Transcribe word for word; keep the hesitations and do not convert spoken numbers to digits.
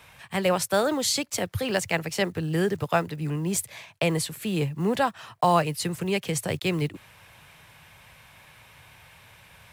Han laver stadig musik. Til april og skal han for eksempel lede det berømte violinist Anne-Sophie Mutter og et symfoniorkester igennem et